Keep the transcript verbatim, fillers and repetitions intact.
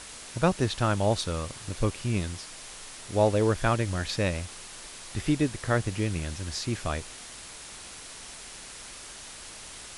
About this time also, the Phocians, while they were founding Marseille, defeated the Carthaginians in a sea fight.